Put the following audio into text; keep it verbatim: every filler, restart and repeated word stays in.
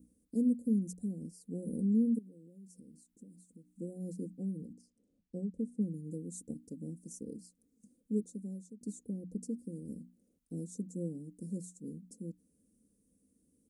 In the Queen's palace were innumerable waiters dressed with a variety of ornaments, all performing their respective offices. Which if I should describe particularly, I should draw out the history to it.